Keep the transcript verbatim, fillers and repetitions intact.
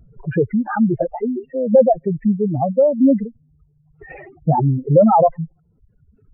وشايفين حمدي فتحي بدأ تنفيذه النهارده بيجري. يعني اللي انا اعرفه